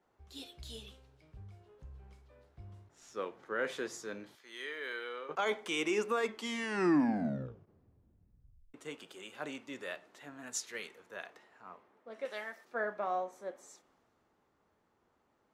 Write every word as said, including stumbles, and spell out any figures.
Get it, kitty. So precious and few are kitties like you. Take it, kitty. How do you do that? Ten minutes straight of that. How? Look at their fur balls. It's